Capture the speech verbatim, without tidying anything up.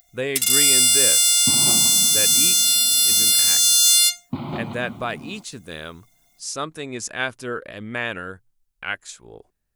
they agree in this, that each is an act, and that by each of them something is after a manner actual.